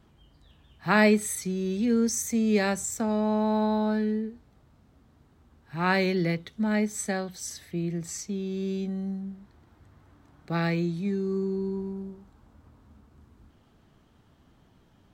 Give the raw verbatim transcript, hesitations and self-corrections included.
I see you see us all. I let myself feel seen by you.